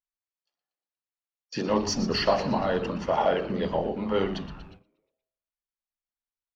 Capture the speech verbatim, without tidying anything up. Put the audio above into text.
Sie nutzen Beschaffenheit und Verhalten ihrer Umwelt.